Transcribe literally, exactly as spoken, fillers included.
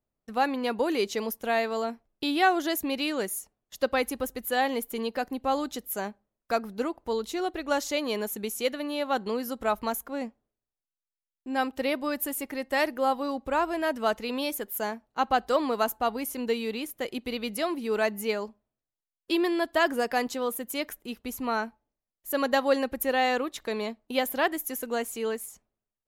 Два меня более чем устраивало. И я уже смирилась, что пойти по специальности никак не получится, как вдруг получила приглашение на собеседование в одну из управ Москвы. Нам требуется секретарь главы управы на два-три месяца, а потом мы вас повысим до юриста и переведем в юротдел. Именно так заканчивался текст их письма. Самодовольно потирая ручками, я с радостью согласилась.